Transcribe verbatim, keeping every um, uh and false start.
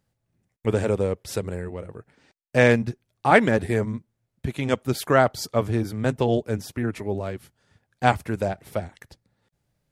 or the head of the seminary or whatever. And I met him picking up the scraps of his mental and spiritual life after that fact.